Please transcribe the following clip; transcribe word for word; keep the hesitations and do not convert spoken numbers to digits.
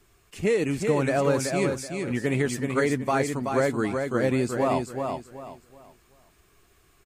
kid who's kid going to L S U, L S U. And you're going to hear some great advice from Gregory for Eddie as well.